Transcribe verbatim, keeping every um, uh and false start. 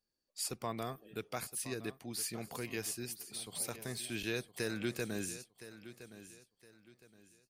Cependant, le parti a des positions progressistes sur certains sujets tels l'euthanasie.